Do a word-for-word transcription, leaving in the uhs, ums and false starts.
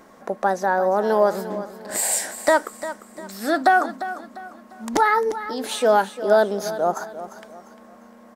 По базару он так задолбал, и все, и он сдох.